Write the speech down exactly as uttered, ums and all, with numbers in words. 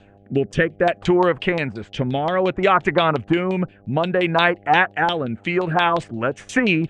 will take that tour of Kansas tomorrow at the Octagon of Doom, Monday night at Allen Fieldhouse. Let's see